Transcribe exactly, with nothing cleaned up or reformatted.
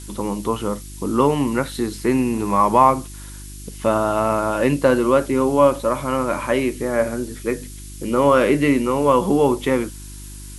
وتمنتاشر كلهم نفس السن مع بعض. فانت دلوقتي هو بصراحة انا احيي فيها هانز فليك ان هو قدر ان هو هو وتشافي